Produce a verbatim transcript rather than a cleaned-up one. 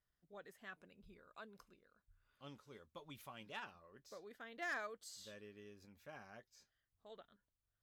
what is happening here. Unclear. Unclear. But we find out... But we find out... That it is, in fact... Hold on.